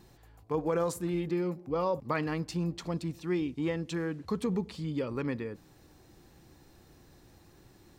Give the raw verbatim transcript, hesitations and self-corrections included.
But what else did he do? Well, by nineteen twenty-three, he entered Kotobukiya Limited.